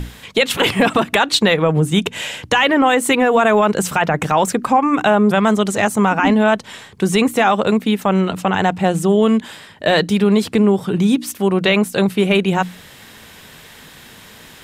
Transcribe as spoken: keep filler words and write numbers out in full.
Jetzt sprechen wir aber ganz schnell über Musik. Deine neue Single What I Want ist Freitag rausgekommen. Ähm, wenn man so das erste Mal reinhört, du singst ja auch irgendwie von, von einer Person, äh, die du nicht genug liebst, wo du denkst irgendwie, hey, die hat